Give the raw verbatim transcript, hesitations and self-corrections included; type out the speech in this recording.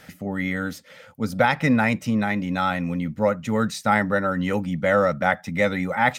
four years was back in nineteen ninety-nine when you brought George Steinbrenner and Yogi Berra back together. You actually